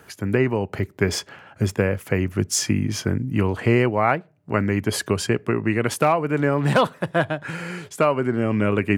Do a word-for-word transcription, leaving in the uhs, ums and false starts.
And they've all picked this as their favourite season. You'll hear why when they discuss it, but we're going to start with a nil-nil. Start with a nil-nil against